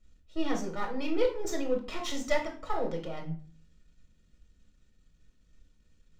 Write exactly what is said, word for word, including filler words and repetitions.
He hasn't got any mittens, and he would catch his death of cold again."